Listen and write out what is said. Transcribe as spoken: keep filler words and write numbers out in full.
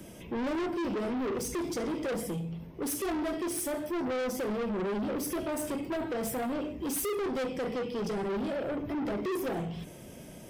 लोगों की वैल्यू उसके चरित्र से, उसके अंदर के सत्व गुणों से नहीं हो रही है, उसके पास कितना पैसा है इसी को देख करके की जा रही है। और दैट इज व्हाई